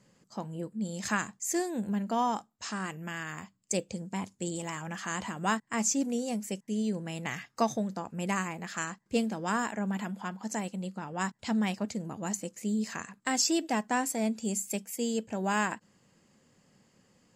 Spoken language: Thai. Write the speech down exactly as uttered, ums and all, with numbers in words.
ของยุคนี้ค่ะซึ่งมันก็ผ่านมา เจ็ดถึงแปด ปีแล้วนะคะถามว่าอาชีพนี้ยังเซ็กซี่อยู่ไหมนะก็คงตอบไม่ได้นะคะเพียงแต่ว่าเรามาทำความเข้าใจกันดีกว่าว่าทำไมเขาถึงบอกว่าเซ็กซี่ค่ะอาชีพ Data Scientist เซ็กซี่เพราะว่า